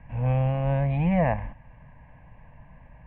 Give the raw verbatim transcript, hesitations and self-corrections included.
เฮ้ย